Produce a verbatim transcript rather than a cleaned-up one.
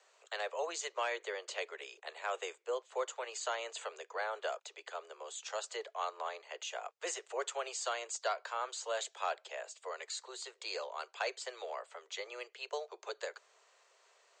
And I've always admired their integrity and how they've built four twenty Science from the ground up to become the most trusted online head shop. Visit four twenty science dot com slash podcast for an exclusive deal on pipes and more from genuine people who put their...